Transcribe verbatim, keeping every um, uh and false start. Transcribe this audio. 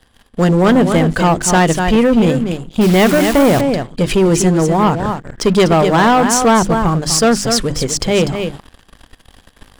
When one of them caught sight of Peter Mink, he never failed, if he was in the water, to give a loud slap upon the surface with his tail.